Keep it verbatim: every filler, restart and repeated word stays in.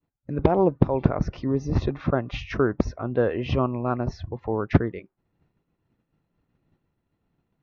In the Battle of Pultusk he resisted French troops under Jean Lannes before retreating.